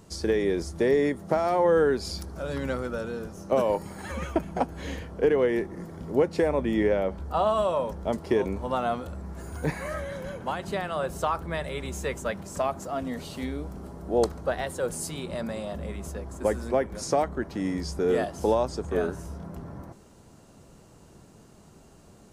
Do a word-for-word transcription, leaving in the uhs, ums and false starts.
Today is Dave Powers. I don't even know who that is. Oh. Anyway, what channel do you have? Oh. I'm kidding. Hold, hold on. I'm... My channel is Sockman eighty-six, like socks on your shoe. Well, but S O C M A N eighty-six. This like like Socrates, the yes. philosopher. Yes.